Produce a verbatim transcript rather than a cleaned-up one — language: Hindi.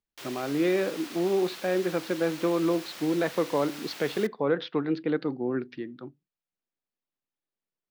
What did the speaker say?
कमाल ये वो उस टाइम पे सबसे बेस्ट जो लोग स्कूल लाइफ और कॉल स्पेशली कॉलेज स्टूडेंट्स के लिए तो गोल्ड थी एकदम।